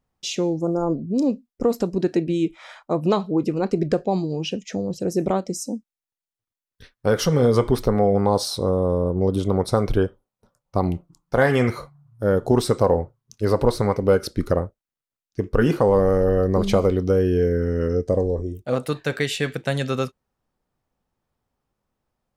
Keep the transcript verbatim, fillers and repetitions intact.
що вона, ну, просто буде тобі в нагоді, вона тобі допоможе в чомусь розібратися. А якщо ми запустимо у нас в молодіжному центрі там тренінг, курси Таро, і запросимо тебе як спікера, ти б приїхала навчати mm-hmm. людей тарології? А тут таке ще питання додаткове.